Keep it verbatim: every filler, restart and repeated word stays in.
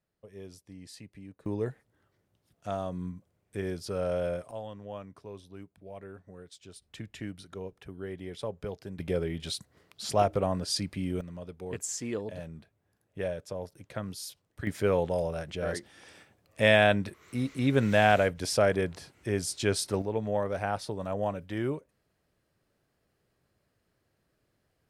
is the C P U cooler. Um, is uh, all-in-one closed-loop water where it's just two tubes that go up to a radiator. It's all built in together. You just slap it on the C P U and the motherboard. It's sealed. And, yeah, it's all it comes pre-filled, all of that jazz. Right. And e- even that I've decided is just a little more of a hassle than I want to do.